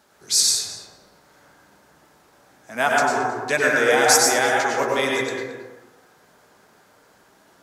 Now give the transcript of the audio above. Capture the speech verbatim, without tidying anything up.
And after dinner, they asked the actor what made the